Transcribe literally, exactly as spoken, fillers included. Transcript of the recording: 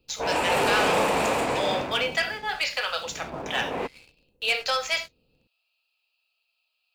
supermercado o por internet, a mí es que no me gusta comprar. Y entonces